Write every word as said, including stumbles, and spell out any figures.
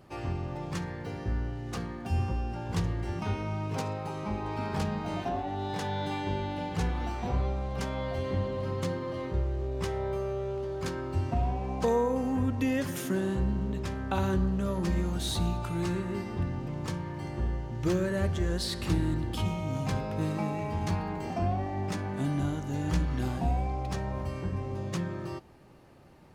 Oh, dear friend, I know your secret, but I just can't keep it another night.